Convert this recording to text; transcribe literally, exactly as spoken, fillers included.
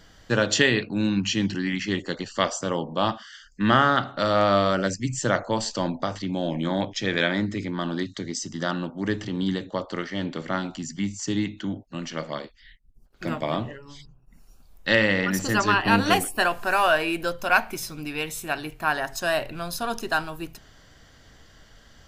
Svizzera c'è un centro di ricerca che fa sta roba, ma eh, la Svizzera costa un patrimonio, cioè veramente che mi hanno detto che se ti danno pure tremilaquattrocento franchi svizzeri, tu non ce la fai. Campà? Davvero? Eh, Ma nel scusa, senso che ma comunque all'estero però i dottorati sono diversi dall'Italia, cioè non solo ti danno vitto